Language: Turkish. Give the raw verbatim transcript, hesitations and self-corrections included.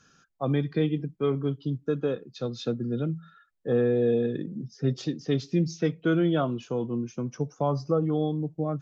Amerika'ya gidip Burger King'de de çalışabilirim. Ee, seç- seçtiğim sektörün yanlış olduğunu düşünüyorum. Çok fazla yoğunluk var,